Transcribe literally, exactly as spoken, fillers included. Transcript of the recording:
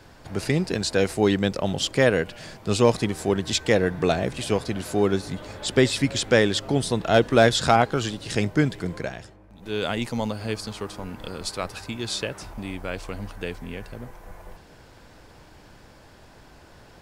bevindt en stel je voor je bent allemaal scattered, dan zorgt hij ervoor dat je scattered blijft. Je zorgt ervoor dat die specifieke spelers constant uit blijft schakelen, zodat je geen punten kunt krijgen. De A I-commander heeft een soort van uh, strategieën set die wij voor hem gedefinieerd hebben.